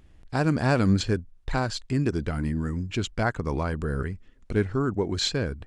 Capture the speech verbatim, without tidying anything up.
Adam Adams had passed into the dining room just back of the library, but had heard what was said.